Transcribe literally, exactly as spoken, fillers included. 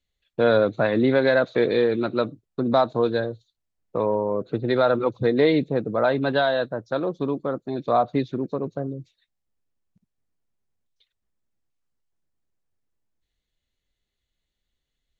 अ, पहेली वगैरह पे अ, मतलब कुछ बात हो जाए। तो पिछली बार हम लोग खेले ही थे तो बड़ा ही मजा आया था। चलो शुरू करते हैं, तो आप ही शुरू करो पहले।